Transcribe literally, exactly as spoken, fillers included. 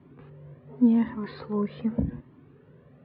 Не, аж слухи.